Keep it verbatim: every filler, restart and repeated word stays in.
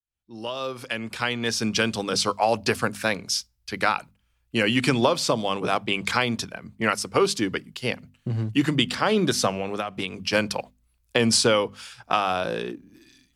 love and kindness and gentleness are all different things to God. You know, you can love someone without being kind to them. You're not supposed to, but you can. Mm-hmm. You can be kind to someone without being gentle. And so uh,